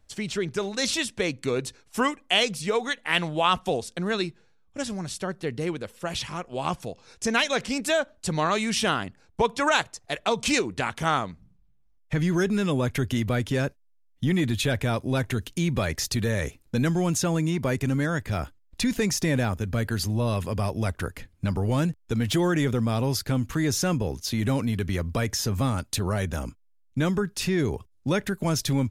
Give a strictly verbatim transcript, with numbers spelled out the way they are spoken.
It's featuring delicious baked goods, fruit, eggs, yogurt, and waffles. And really, who doesn't want to start their day with a fresh, hot waffle? Tonight, La Quinta, tomorrow you shine. Book direct at L Q dot com. Have you ridden an electric e-bike yet? You need to check out Lectric E-Bikes today, the number one selling e-bike in America. Two things stand out that bikers love about Lectric. Number one, the majority of their models come pre-assembled, so you don't need to be a bike savant to ride them. Number two, Lectric wants to